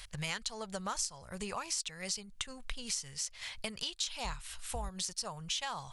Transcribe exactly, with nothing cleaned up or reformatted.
The mantle of the mussel or the oyster is in two pieces, and each half forms its own shell.